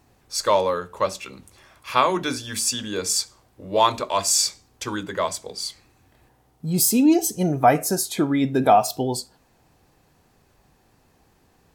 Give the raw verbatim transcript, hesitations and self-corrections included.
Scholar question. How does Eusebius want us to read the Gospels? Eusebius invites us to read the Gospels